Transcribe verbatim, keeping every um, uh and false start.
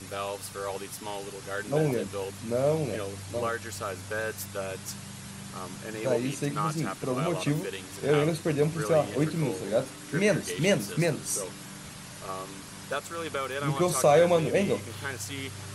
valves for all these small little garden beds and build não, you know, não. larger size beds that um, enable me to not have to buy a lot of fittings and have really integral menos, menos, menos. So um, that's really about it. I want to talk about you can kind of see